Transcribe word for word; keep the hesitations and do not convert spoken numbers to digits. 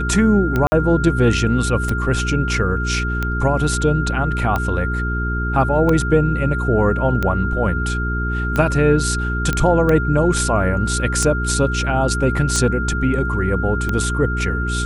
Two rival divisions of the Christian Church, Protestant and Catholic, have always been in accord on one point. That is, to tolerate no science except such as they considered to be agreeable to the Scriptures.